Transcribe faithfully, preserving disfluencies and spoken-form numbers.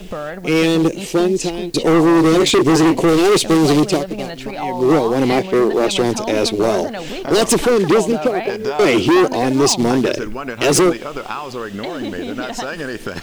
bird, and fun times over there. Actually visiting Coronado Springs, and we talked about Maya Grill, one of my favorite restaurants as well. Lots of fun Disney Talk right here on this Monday. As the other owls are ignoring me, they're not saying anything.